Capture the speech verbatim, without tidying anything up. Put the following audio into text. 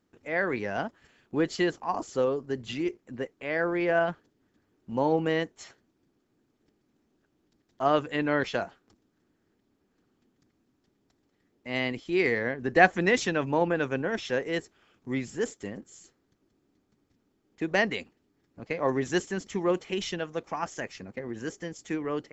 area, which is also the G the area moment of inertia. And here, the definition of moment of inertia is resistance to bending, okay, or resistance to rotation of the cross section, okay, resistance to rotation.